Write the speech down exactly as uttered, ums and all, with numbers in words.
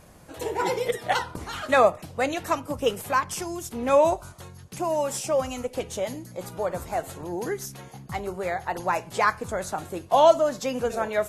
No, when you come cooking, flat shoes, no toes showing in the kitchen. It's Board of Health rules. And you wear a white jacket or something. All those jingles on your